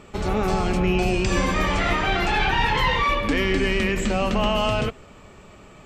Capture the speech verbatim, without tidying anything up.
मेरे सवाल